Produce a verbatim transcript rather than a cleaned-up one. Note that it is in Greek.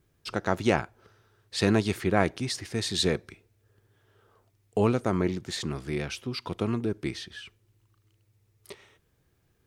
σκακαβιά, σε ένα γεφυράκι στη θέση Ζέπη. Όλα τα μέλη της συνοδείας του σκοτώνονται επίσης.